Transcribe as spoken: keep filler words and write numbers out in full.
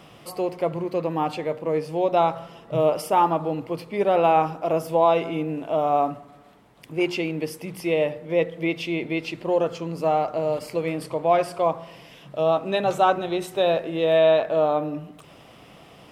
odstotka bruto domačega proizvoda. Sama bom podpirala razvoj in večje investicije, večji, večji proračun za Slovensko vojsko. Ne nazadnje, veste, je